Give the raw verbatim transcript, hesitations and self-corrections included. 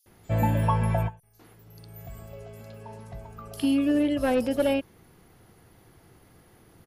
കീഴൂരിൽ വൈദ്യുത ലൈൻ